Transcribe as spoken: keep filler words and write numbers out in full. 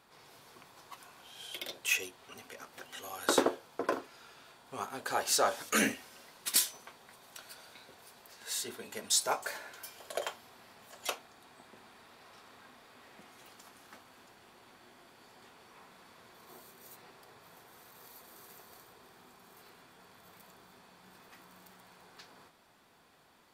Cheap, nip it up with pliers. Right, okay, so let's see if we can get them stuck.